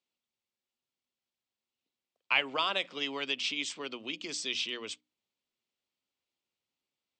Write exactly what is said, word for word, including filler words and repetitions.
Ironically, where the Chiefs were the weakest this year was